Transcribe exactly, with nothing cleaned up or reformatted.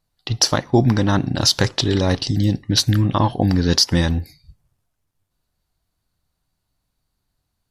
Die zwei oben genannten Aspekte der Leitlinien müssen nun auch umgesetzt werden.